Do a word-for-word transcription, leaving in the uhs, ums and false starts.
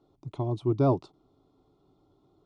The cards were dealt.